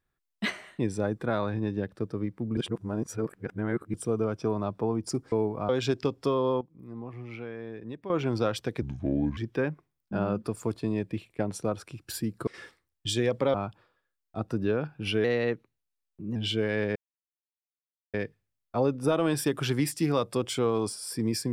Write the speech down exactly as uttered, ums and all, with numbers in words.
Nie zajtra, ale hneď, ak toto vypubličujú, nemajú chyť sledovateľov na polovicu. A že toto možno, že nepovažujem za až také dôležité, mm. to fotenie tých kancelárskych psíkov, že ja práve a teda, že, že ale zároveň si akože vystihla to, čo si myslím,